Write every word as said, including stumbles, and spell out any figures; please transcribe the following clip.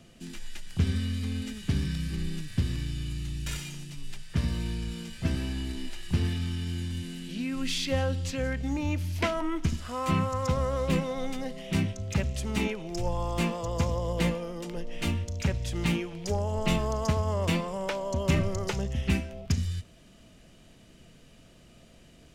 You sheltered me from harm, kept me warm, kept me warm.